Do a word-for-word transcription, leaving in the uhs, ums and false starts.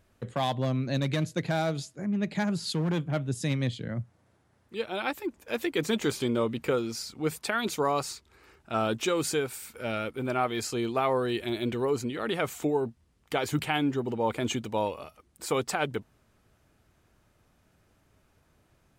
a problem. And against the Cavs, I mean, the Cavs sort of have the same issue. Yeah, I think I think it's interesting, though, because with Terrence Ross, uh, Joseph, uh, and then obviously Lowry and, and DeRozan, you already have four guys who can dribble the ball, can shoot the ball. Uh, so a tad bit.